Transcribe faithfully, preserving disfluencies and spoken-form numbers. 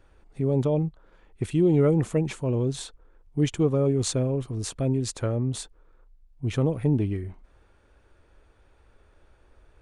He went on, "If you and your own French followers wish to avail yourselves of the Spaniards' terms, we shall not hinder you."